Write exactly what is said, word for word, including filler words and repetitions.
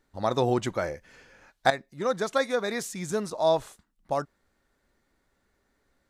हमारा तो हो चुका है. And you know, just like you have various seasons of pod